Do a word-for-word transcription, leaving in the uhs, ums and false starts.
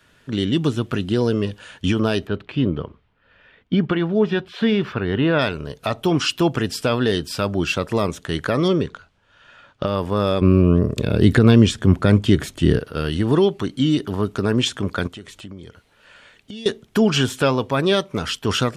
либо за пределами United Kingdom. И привозят цифры реальные о том, что представляет собой шотландская экономика в экономическом контексте Европы и в экономическом контексте мира. И тут же стало понятно, что шотландская